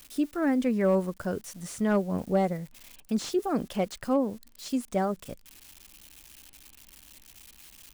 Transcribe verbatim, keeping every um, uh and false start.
Keep her under your overcoat so the snow won't wet her, and she won't catch cold. She's delicate.